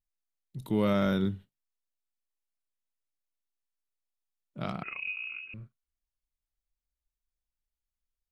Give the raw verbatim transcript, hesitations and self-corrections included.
¿Cuál? Ah,